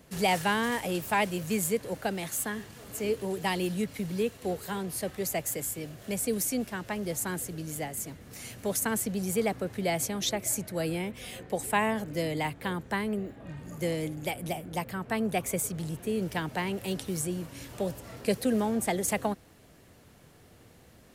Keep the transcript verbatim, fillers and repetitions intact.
de l'avant et faire des visites aux commerçants, au, dans les lieux publics pour rendre ça plus accessible. Mais c'est aussi une campagne de sensibilisation. Pour sensibiliser la population, chaque citoyen, pour faire de la campagne de, de, la, de, la, de la campagne d'accessibilité une campagne inclusive, pour que tout le monde, ça, ça compte.